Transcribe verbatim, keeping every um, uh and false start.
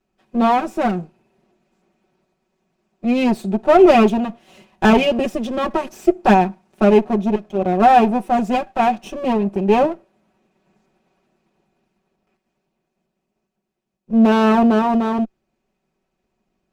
Nossa, isso, do colégio, né? Aí eu decidi não participar. Falei com a diretora lá e vou fazer a parte meu, entendeu? Não, não, não.